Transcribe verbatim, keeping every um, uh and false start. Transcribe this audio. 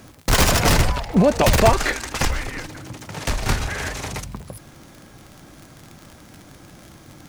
What the fuck?